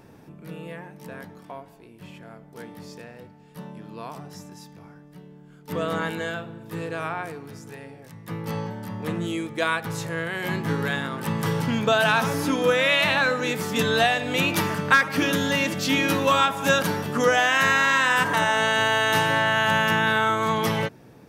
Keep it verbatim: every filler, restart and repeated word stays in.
Me at that coffee shop where you said you lost the spark. Well, I know that I was there when you got turned around, but I swear if you let me, I could lift you off the ground.